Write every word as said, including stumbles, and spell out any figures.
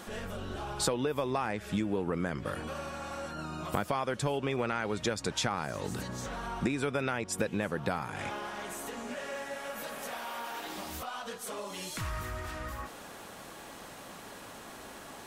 So live a life you will remember. My father told me when I was just a child, these are the nights that never die.